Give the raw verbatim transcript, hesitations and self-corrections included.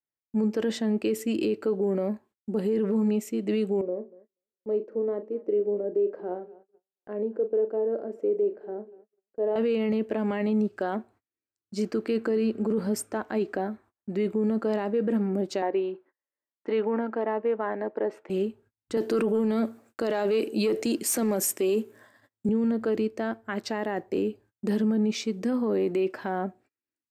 मूत्रशंकेसी एक गुण, बहिर्भूमीसी द्विगुण, मैथुनाती त्रिगुण देखा, आणिक प्रकार असे देखा, करावे येणे प्रमाणे निका, जितुके करी गृहस्था ऐका, द्विगुण करावे ब्रह्मचारी, त्रिगुण करावे वानप्रस्थे, चतुर्गुण करावे यती समस्ते, न्यून करिता आचाराते, धर्म निषिद्ध होय देखा,